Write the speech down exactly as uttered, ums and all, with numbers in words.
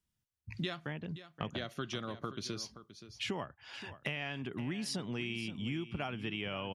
Yeah, Brandon. Yeah, okay. yeah, for general yeah, purposes. For general purposes. Sure. sure. And, and recently, recently, you put out a video